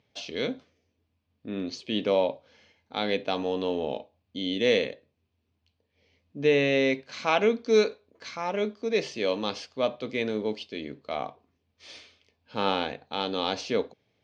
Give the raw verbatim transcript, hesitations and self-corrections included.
シュ、うん、スピードを上げたものを入れ、で、軽く、軽くですよ。まあ、スクワット系の動きというか、はい。あの、足を